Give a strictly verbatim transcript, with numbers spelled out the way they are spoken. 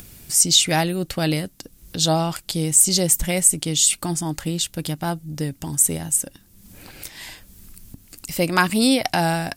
Si je suis allée aux toilettes, genre que si je stresse et que je suis concentrée, je suis pas capable de penser à ça. Fait que Marie, euh,